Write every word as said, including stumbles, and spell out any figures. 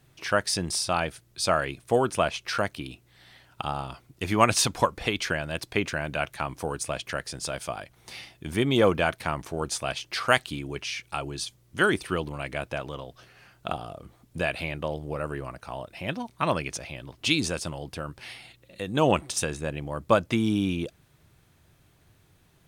Treks in Sci, sorry, forward slash Trekkie. Uh, if you want to support Patreon, that's patreon.com forward slash Treks in Sci-Fi. Vimeo.com forward slash Trekkie, which I was very thrilled when I got that little, uh, that handle, whatever you want to call it. Handle? I don't think it's a handle. Geez, that's an old term. No one says that anymore. But the